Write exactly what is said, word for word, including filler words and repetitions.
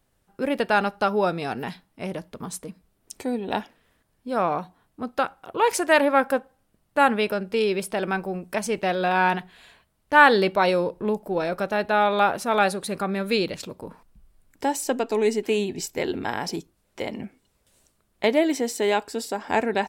yritetään ottaa huomioon ne ehdottomasti. Kyllä. Joo, mutta luetko sä, Terhi, vaikka tämän viikon tiivistelmän, kun käsitellään tällipaju-lukua, joka taitaa olla Salaisuuksien kammion viides luku? Tässäpä tulisi tiivistelmää sitten. Edellisessä jaksossa Harry lähti